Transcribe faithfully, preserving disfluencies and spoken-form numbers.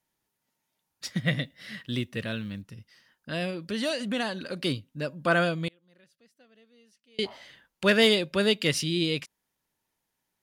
Literalmente. Eh, pues yo, mira, ok, da- para mi, mi respuesta breve es que puede, puede que sí